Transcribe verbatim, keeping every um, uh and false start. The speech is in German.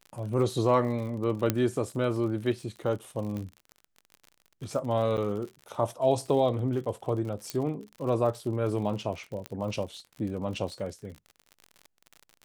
Aber würdest du sagen, so bei dir ist das mehr so die Wichtigkeit von, ich sag mal, Kraftausdauer im Hinblick auf Koordination oder sagst du mehr so Mannschaftssport, so Mannschafts diese Mannschaftsgeist-Ding?